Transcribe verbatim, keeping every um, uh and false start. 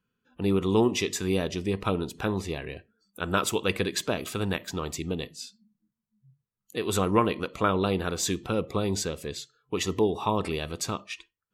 and he would launch it to the edge of the opponent's penalty area, and that's what they could expect for the next ninety minutes. It was ironic that Plough Lane had a superb playing surface, which the ball hardly ever touched.